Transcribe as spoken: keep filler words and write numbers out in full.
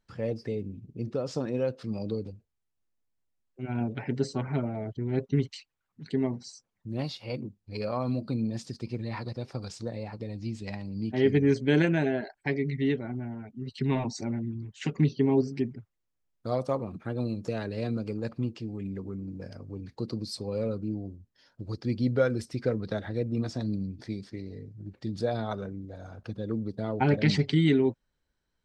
خيال تاني. انت اصلا ايه رايك في الموضوع ده؟ انا بحب الصراحه روايات ميكي ميكي ماوس. ماشي حلو. هي اه ممكن الناس تفتكر ان هي حاجه تافهه، بس لا، هي حاجه لذيذه يعني هي ميكي. بالنسبه لي انا حاجه كبيره، انا ميكي ماوس، انا من عشاق ميكي ماوس جدا. اه طبعا حاجه ممتعه، اللي هي مجلات ميكي وال... وال... والكتب الصغيره دي و... وكنت بجيب بقى الاستيكر بتاع الحاجات دي مثلا في في بتلزقها على الكتالوج بتاعه على والكلام ده. كشاكيل